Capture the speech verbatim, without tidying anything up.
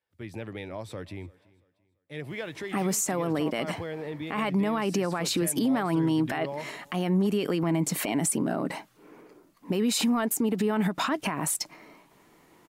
but he's never made an all-star team. And if we got to trade, I was so elated. I had no idea why she was emailing me, but I immediately went into fantasy mode. Maybe she wants me to be on her podcast.